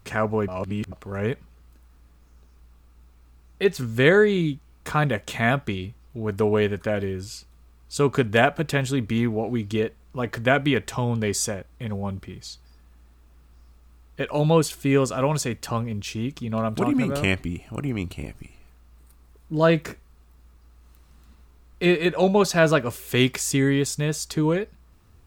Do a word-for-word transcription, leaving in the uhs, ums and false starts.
Cowboy Bebop, right? It's very kind of campy with the way that that is. So could that potentially be what we get? Like, could that be a tone they set in One Piece? It almost feels, I don't want to say tongue-in-cheek, you know what I'm what talking about? What do you mean about? campy? What do you mean campy? Like, it, it almost has like a fake seriousness to it.